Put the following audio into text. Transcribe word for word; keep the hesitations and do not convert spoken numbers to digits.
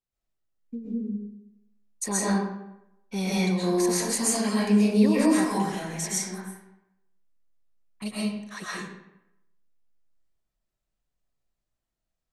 うん。じゃあ、えっと、早速その代わりでにふんごまでお願いします。はい。はい。はい。